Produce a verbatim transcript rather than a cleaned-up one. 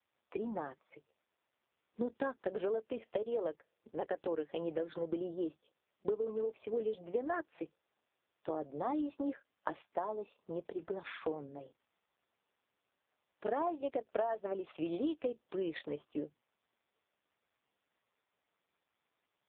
Тринадцать. Но так как золотых тарелок, на которых они должны были есть, было у него всего лишь двенадцать, то одна из них осталась неприглашенной. Праздник отпраздновали с великой пышностью.